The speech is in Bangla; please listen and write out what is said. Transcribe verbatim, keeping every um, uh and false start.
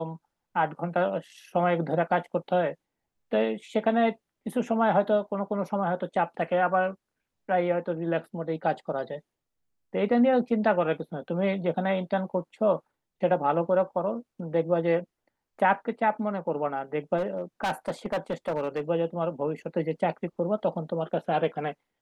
আট ঘন্টা সময় ধরে কাজ করতে হয়। তো সেখানে কিছু সময় হয়তো কোনো কোনো সময় হয়তো চাপ থাকে, আবার প্রায় হয়তো রিল্যাক্স মোডেই কাজ করা যায়। তো এটা নিয়ে চিন্তা করার কিছু নয়, তুমি যেখানে ইন্টার্ন করছো সেটা ভালো করে করো, দেখবা যে চাপকে চাপ মনে করবো না, দেখবা কাজটা শেখার চেষ্টা করো, দেখবা যে তোমার ভবিষ্যতে যে চাকরি করবো তখন তোমার কাছে আর এখানে